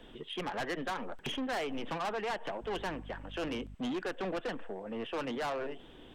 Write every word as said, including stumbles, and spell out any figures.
起码它认账了。现在你从澳大利亚角度上讲，说你你一个中国政府，你说你要